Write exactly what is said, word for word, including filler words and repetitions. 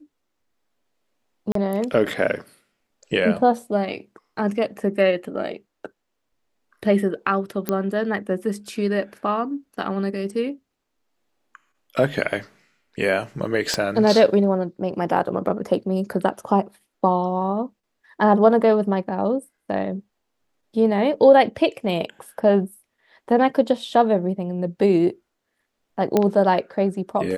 you know? Okay. And Yeah. plus, like, I'd get to go to like places out of London. Like, there's this tulip farm that I want to go to, Okay. Yeah, that makes and I sense. don't really want to make my dad or my brother take me because that's quite far. And I'd want to go with my girls, so you know, or like picnics, because then I could just shove everything in the boot, like all the like crazy props